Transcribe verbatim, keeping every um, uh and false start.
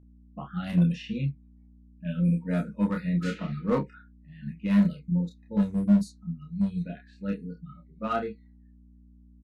behind the machine, and I'm going to grab the overhand grip on the rope. And again, like most pulling movements, I'm going to lean back slightly with my upper body,